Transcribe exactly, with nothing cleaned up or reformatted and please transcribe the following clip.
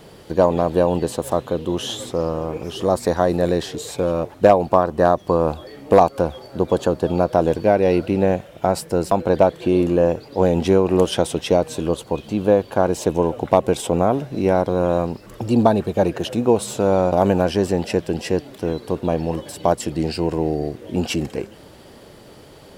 N-avea unde să facă duș, să își lase hainele și să bea un pahar de apă plată după ce au terminat alergarea. Ei bine, astăzi am predat cheile O N G-urilor și asociațiilor sportive care se vor ocupa personal, iar din banii pe care îi câștigă o să amenajeze încet, încet tot mai mult spațiu din jurul incintei.